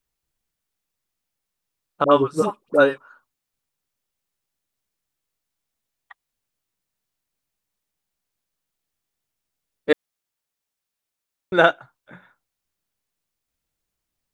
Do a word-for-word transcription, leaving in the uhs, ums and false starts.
اه بالظبط ايوه. لا.